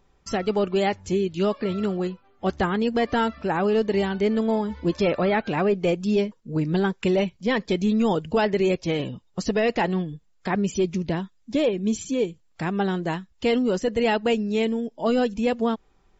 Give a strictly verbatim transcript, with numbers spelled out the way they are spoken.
Saja bod goya te diokle you know we. Otani betan klawe lo driande nungo weche oya klawe dedie we melankele jan chedi nyod gwadre che osebe kanu ka misie juda je misie ka malanda kenu yo sedri agbe nyenu oyo diebwa